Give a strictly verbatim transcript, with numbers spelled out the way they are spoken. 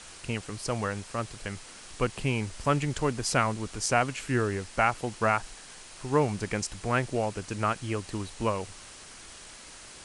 came from somewhere in front of him, but Cain, plunging toward the sound with the savage fury of baffled wrath, roamed against a blank wall that did not yield to his blow.